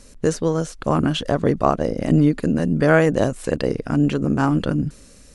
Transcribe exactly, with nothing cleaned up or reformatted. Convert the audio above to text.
This will astonish everybody, and you can then bury their city under the mountain.